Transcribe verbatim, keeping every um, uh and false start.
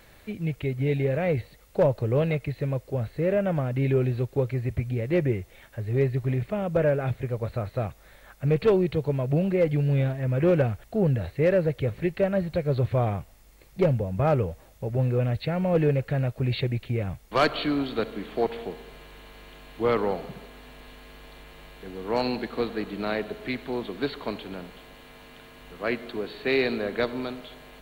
Ni kejeli ya rais kwa wakoloni, akisema kuwa sera na maadili walizokuwa kizipigia debe haziwezi kulifaa bara la Afrika kwa sasa. Ametoa wito kwa mabunge ya Jumuiya ya Madola kuunda sera za Kiafrika na zitakazofaa, jambo ambalo wabunge wanachama walionekana kulishabikia. Virtues that we fought for were wrong. They were wrong because they denied the peoples of this continent the right to a say in their government,